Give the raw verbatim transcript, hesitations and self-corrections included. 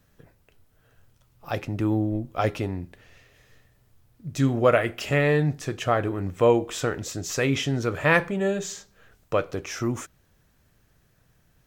I can do, I can do what I can to try to invoke certain sensations of happiness, but the truth,